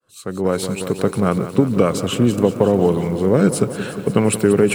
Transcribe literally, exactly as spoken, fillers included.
Согласен, что так надо. Тут да, сошлись два паровоза называется, потому что еврейчик